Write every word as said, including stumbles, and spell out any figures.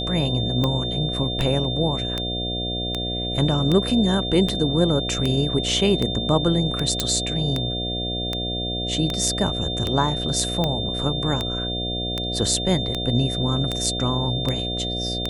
spring in the morning for a pail of water, and on looking up into the willow tree which shaded the bubbling crystal stream, she discovered the lifeless form of her brother, suspended beneath one of the strong branches.